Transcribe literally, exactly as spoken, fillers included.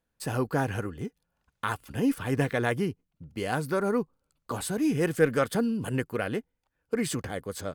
साहुकारहरूले आफ्नै फाइदाका लागि ब्याज दरहरू कसरी हेरफेर गर्छन् भन्ने कुराले रिस उठाएको छ।